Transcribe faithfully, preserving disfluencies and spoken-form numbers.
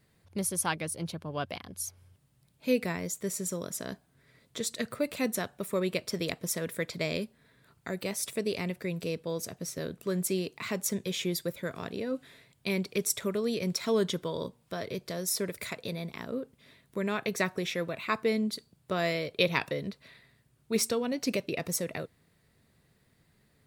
Mississaugas and Chippewa bands. Hey guys, this is Alyssa. Just a quick heads up before we get to the episode for today. Our guest for the Anne of Green Gables episode, Lindsay, had some issues with her audio, and it's totally intelligible, but it does sort of cut in and out. We're not exactly sure what happened, but it happened. We still wanted to get the episode out.